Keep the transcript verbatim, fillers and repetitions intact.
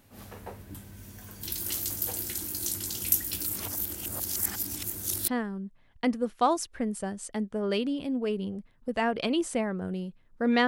Town, and the false princess and the lady-in-waiting, without any ceremony, were mounted